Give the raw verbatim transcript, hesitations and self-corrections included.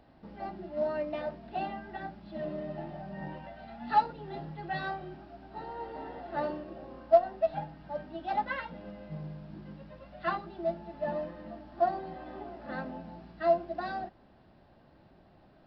A worn-out pair of shoes. Howdy, Mister Brown. Home, come. Going fishing. Hope you get a bite. Howdy, Mister Jones. Home, come. How's about